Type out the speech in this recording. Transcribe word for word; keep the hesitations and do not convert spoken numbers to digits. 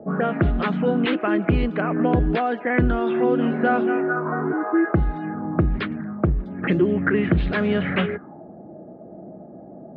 My phone if I didn't got more balls than a holding cell. Can do Chris, let me a fuck.